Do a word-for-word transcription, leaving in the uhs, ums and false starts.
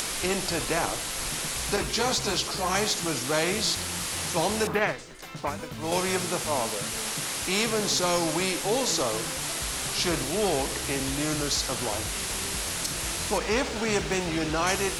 into death, that just as Christ was raised from the dead by the glory of the Father, even so we also should walk in newness of life. For if we have been united